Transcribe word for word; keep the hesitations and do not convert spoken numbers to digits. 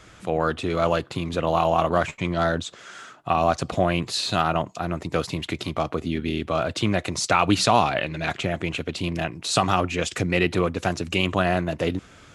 forward too. I like teams that allow a lot of rushing yards, uh, lots of points. I don't, I don't think those teams could keep up with U V, but a team that can stop. We saw it in the M A C championship, a team that somehow just committed to a defensive game plan that they